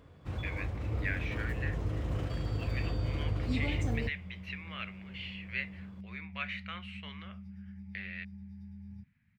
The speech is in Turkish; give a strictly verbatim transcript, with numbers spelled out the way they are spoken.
Evet ya şöyle, oyunu on altı çeşit bir de bitim varmış ve oyun baştan sona e,